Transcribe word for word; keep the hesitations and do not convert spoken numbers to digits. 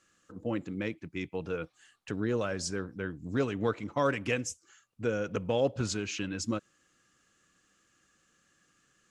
point to make to people to to realize they're they're really working hard against the the ball position as much